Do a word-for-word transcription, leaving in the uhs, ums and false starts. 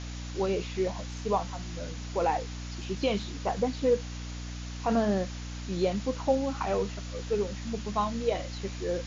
我也是很希望他们能过来就是见识一下，但是他们语言不通，还有什么各种生活不方便，确实